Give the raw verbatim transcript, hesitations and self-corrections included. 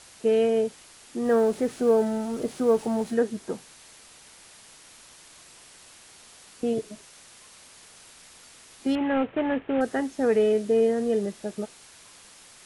que no, que estuvo, estuvo como flojito. Sí, sí, no, que no estuvo tan chévere el de Daniel Mestas.